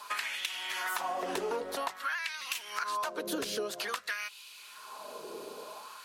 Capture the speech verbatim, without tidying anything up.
Follow to pray. I stop it to show skill.